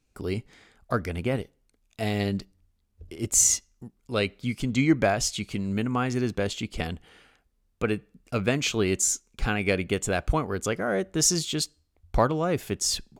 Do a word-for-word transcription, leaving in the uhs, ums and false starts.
are going to get it. And it's like, you can do your best, you can minimize it as best you can, but it eventually it's kind of got to get to that point where it's like, all right, this is just part of life. It's